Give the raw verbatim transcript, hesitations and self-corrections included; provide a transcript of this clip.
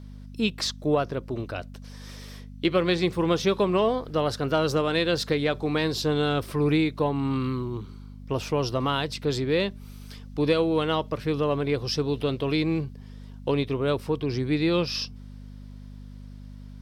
ics quatre punt cat. I per més informació, com no, de les cantades d'havaneres que ja comencen a florir com les flors de maig, quasi bé, podeu anar al perfil de la Maria José Bulto Antolín, on hi trobareu fotos i vídeos